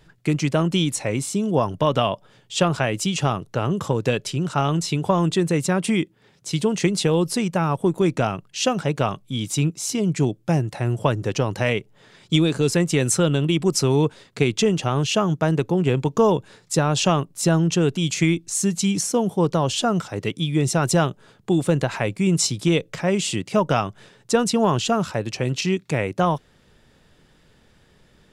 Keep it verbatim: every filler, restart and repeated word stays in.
根据当地财新网报道，上海机场港口的停航情况正在加剧，其中全球最大货柜港上海港已经陷入半瘫痪的状态。因为核酸检测能力不足，可以正常上班的工人不够，加上江浙地区司机送货到上海的意愿下降，部分的海运企业开始跳港，将前往上海的船只改到